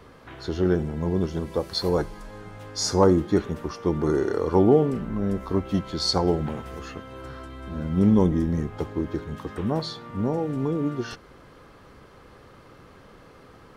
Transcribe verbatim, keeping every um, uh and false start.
К сожалению, мы вынуждены туда посылать свою технику, чтобы рулон крутить из соломы, потому что немногие имеют такую технику, как у нас, но мы, видишь,